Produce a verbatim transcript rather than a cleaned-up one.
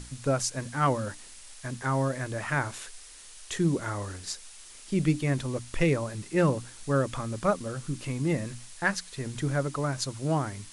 thus an hour, an hour and a half, two hours. He began to look pale and ill, whereupon the butler, who came in, asked him to have a glass of wine.